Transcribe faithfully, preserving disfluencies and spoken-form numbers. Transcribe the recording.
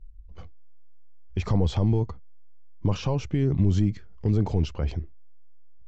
Ich komme aus Hamburg, mache Schauspiel, Musik und Synchronsprechen.